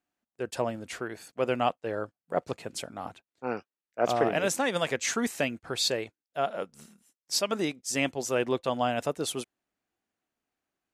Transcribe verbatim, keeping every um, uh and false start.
they're telling the truth, whether or not they're replicants or not. Hmm. That's pretty uh, and it's not even like a truth thing per se. Uh, some of the examples that I looked online, I thought this was